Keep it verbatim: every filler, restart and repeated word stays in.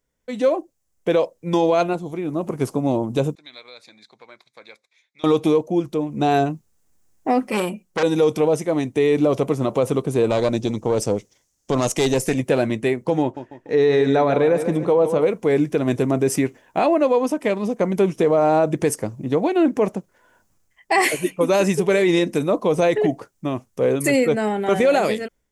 y yo, pero no van a sufrir, ¿no? Porque es como, ya se terminó la relación, discúlpame por fallarte. No lo tuve oculto, nada. Ok. Pero en el otro, básicamente, la otra persona puede hacer lo que se le dé la gana y yo nunca voy a saber. Por más que ella esté literalmente, como eh, la barrera es que nunca voy a saber, puede literalmente el man decir, ah, bueno, vamos a quedarnos acá mientras usted va de pesca. Y yo, bueno, no importa. Así, cosas así súper evidentes, ¿no? Cosa de Cook. No, todavía me Sí, pre- no, no, prefiero no, la ese es B.